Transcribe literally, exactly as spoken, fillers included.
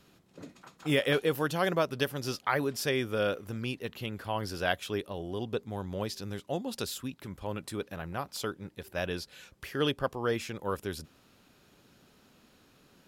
Yeah, if we're talking about the differences, I would say the, the meat at King Kong's is actually a little bit more moist, and there's almost a sweet component to it, and I'm not certain if that is purely preparation or if there's